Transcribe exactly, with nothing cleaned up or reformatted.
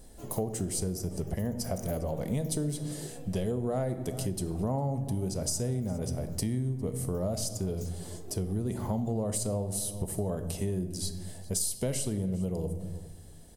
Culture says that the parents have to have all the answers. They're right, the kids are wrong. Do as I say, not as I do. But for us to to really humble ourselves before our kids, especially in the middle of